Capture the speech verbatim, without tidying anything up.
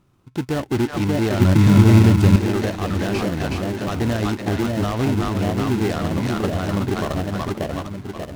ഒരു ഇന്ത്യയാണ് ഇന്ത്യയിലെ ജനതയുടെ അഭിലാഷമെന്നും അതിനായി ഒരു നവയുഗം നടക്കുകയാണെന്നും പ്രധാനമന്ത്രി പറഞ്ഞു.